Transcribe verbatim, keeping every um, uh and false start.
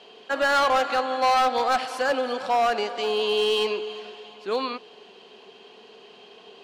تبارك الله أحسن الخالقين. ثم